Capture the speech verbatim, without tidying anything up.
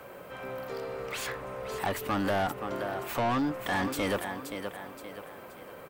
expand the font and change the